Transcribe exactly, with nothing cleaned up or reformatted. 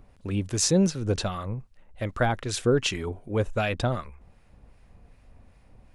Leave the sins of the tongue, and practice virtue with thy tongue.